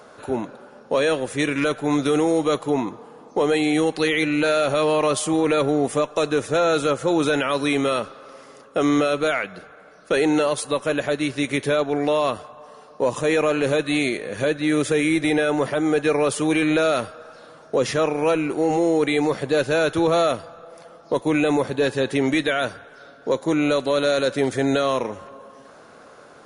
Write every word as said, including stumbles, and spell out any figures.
ويغفر لكم ذنوبكم، ومن يطع الله ورسوله فقد فاز فوزا عظيما. أما بعد، فإن أصدق الحديث كتاب الله، وخير الهدي هدي سيدنا محمد رسول الله، وشر الأمور محدثاتها، وكل محدثة بدعة، وكل ضلالة في النار.